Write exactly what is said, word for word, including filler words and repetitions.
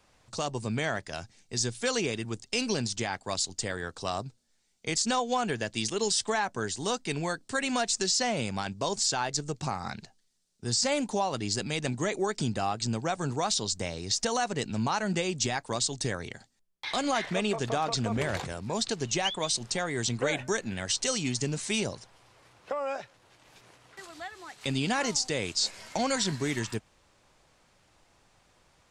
Club of America is affiliated with England's Jack Russell Terrier Club, it's no wonder that these little scrappers look and work pretty much the same on both sides of the pond. The same qualities that made them great working dogs in the Reverend Russell's day is still evident in the modern-day Jack Russell Terrier. Unlike many of the dogs in America, most of the Jack Russell Terriers in Great Britain are still used in the field. In the United States, owners and breeders